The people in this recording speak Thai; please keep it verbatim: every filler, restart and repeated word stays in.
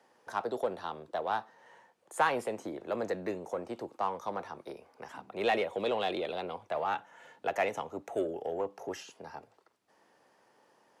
ครับให้ทุกคนทำแต่ว่าสร้าง incentive แล้วมันจะดึงคนที่ถูกต้องเข้ามาทำเองนะครับอันนี้รายละเอียดคงไม่ลงรายละเอียดแล้วกันเนาะแต่ว่าหลักการที่สองคือ pull over push นะครับ